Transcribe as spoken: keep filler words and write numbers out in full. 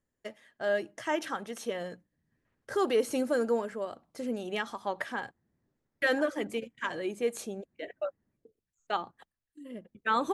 呃，开场之前特别兴奋的跟我说，就是你一定要好好看，真的很精彩的一些情节和搞。然后